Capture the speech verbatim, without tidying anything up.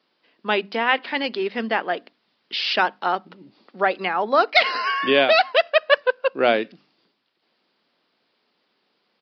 my dad kind of gave him that, like, shut up right now look. Yeah. Right.